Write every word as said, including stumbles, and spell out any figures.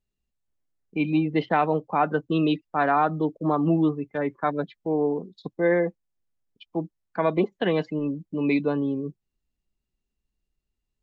Eles deixavam o quadro assim meio que parado com uma música e ficava tipo super, tipo, ficava bem estranho assim no meio do anime.